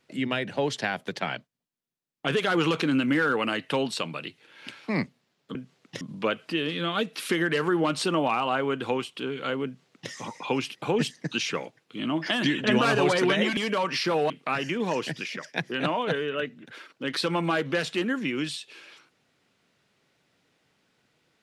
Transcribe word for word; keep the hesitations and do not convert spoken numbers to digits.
you might host half the time. I think I was looking in the mirror when I told somebody. Hmm. But, uh, you know, I figured every once in a while I would host, uh, I would host host the show, you know. And, do, do and by the way, today? when you, you don't show up, I do host the show, you know. like like some of my best interviews